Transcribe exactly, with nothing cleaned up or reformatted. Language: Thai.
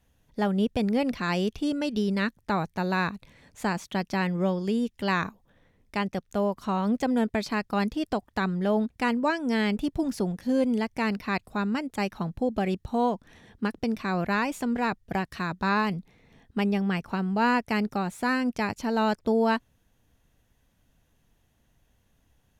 เหล่านี้เป็นเงื่อนไขที่ไม่ดีนักต่อตลาดศาสตราจารย์โรลลี่กล่าวการเติบโตของจำนวนประชากรที่ตกต่ำลงการว่างงานที่พุ่งสูงขึ้นและการขาดความมั่นใจของผู้บริโภคมักเป็นข่าวร้ายสำหรับราคาบ้านมันยังหมายความว่าการก่อสร้างจะชะลอตัว